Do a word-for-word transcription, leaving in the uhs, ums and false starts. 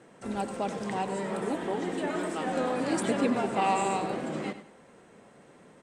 Semnat foarte mare lucru. Este timpul ca